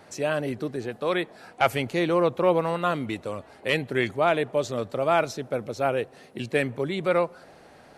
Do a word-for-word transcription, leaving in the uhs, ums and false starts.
anziani di tutti i settori affinché loro trovino un ambito entro il quale possono trovarsi per passare il tempo libero